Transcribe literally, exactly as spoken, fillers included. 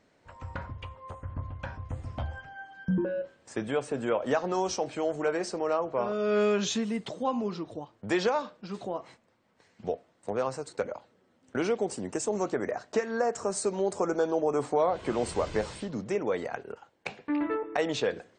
C'est dur, c'est dur. Yarno, champion, vous l'avez ce mot-là ou pas? euh, J'ai les trois mots, je crois. Déjà? Je crois. Bon, on verra ça tout à l'heure. Le jeu continue. Question de vocabulaire. Quelle lettre se montre le même nombre de fois que l'on soit perfide ou déloyal? Allez, Michel.